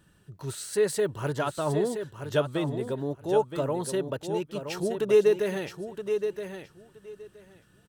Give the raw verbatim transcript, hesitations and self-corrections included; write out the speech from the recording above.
गुस्से से भर जाता हूँ जब वे निगमों को करों से बचने की छूट दे देते हैं।